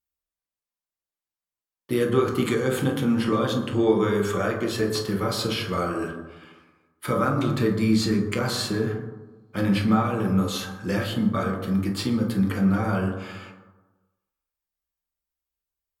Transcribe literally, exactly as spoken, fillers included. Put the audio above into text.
Der durch die geöffneten Schleusentore freigesetzte Wasserschwall verwandelte diese Gasse, einen schmalen, aus Lärchenbalken gezimmerten Kanal,